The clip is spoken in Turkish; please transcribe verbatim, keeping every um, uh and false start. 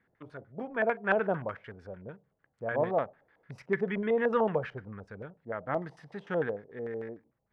Bu merak nereden başladı sende? Yani Valla bisiklete binmeye ne zaman başladın mesela? Ya ben bisiklete şöyle, e,